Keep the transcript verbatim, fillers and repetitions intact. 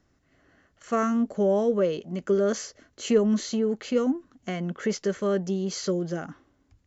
Fang Kuo Wei Nicholas Cheong Siew Keong and Christopher De Souza